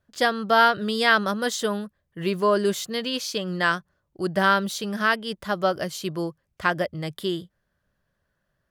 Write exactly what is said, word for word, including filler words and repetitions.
ꯆꯝꯕ ꯃꯤꯌꯥꯝ ꯑꯃꯁꯨꯡ ꯔꯤꯚꯣꯂꯨꯁꯅꯔꯤꯁꯤꯡꯅ ꯎꯙꯥꯝ ꯁꯤꯡꯍꯒꯤ ꯊꯕꯛ ꯑꯁꯤꯕꯨ ꯊꯥꯒꯠꯅꯈꯤ꯫